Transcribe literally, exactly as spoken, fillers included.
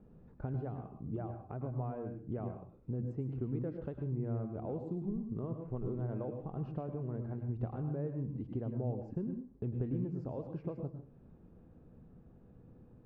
kann ich ja, ja einfach mal ja, eine zehn Kilometer Strecke mir, mir aussuchen, ne, von irgendeiner Laufveranstaltung, und dann kann ich mich da anmelden. Ich gehe da morgens hin. In Berlin ist es ausgeschlossen.